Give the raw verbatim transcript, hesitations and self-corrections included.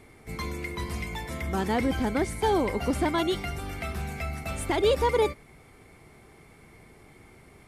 学ぶ楽しさをお子様に。スタディタブレット。